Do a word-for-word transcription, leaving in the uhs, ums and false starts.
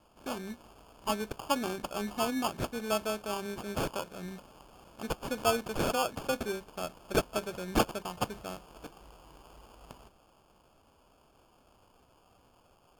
soon, I would comment on how much we love our gardens and visit them, and provide a short video clip as evidence of that effect.